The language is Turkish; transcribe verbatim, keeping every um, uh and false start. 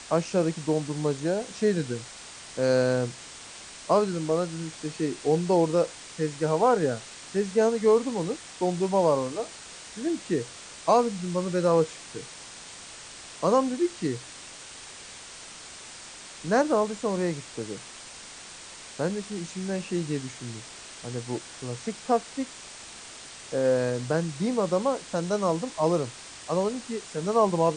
aşağıdaki dondurmacıya şey dedim. Ee, abi dedim bana dedim işte şey onda orada tezgahı var ya. Tezgahını gördüm onu. Dondurma var orada. Dedim ki abi dedim bana bedava çıktı. Adam dedi ki nerede aldıysan oraya git dedi. Ben de şimdi içimden şey diye düşündüm. Hani bu klasik taktik. Ee, ben diyeyim adama senden aldım alırım. Adam dedi ki senden aldım abi